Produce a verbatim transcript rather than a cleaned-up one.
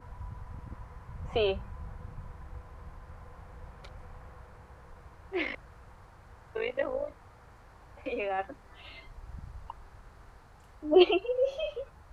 Sí. Tuviste mucho que llegar.